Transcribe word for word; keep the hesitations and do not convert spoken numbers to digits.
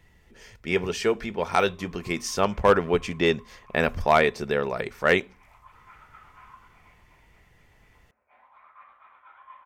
Be able to show people how to duplicate some part of what you did and apply it to their life, right?